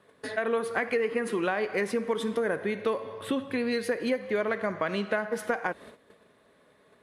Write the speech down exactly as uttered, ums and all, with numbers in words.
Carlos a que dejen su like, es cien por ciento gratuito, suscribirse y activar la campanita. Esta